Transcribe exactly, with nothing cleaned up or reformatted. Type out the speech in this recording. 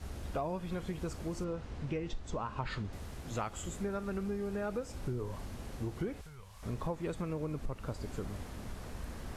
Da hoffe ich natürlich, das große Geld zu erhaschen. Sagst du es mir dann, wenn du Millionär bist? Ja. Wirklich? Ja. Dann kaufe ich erstmal eine Runde Podcast-Equipment.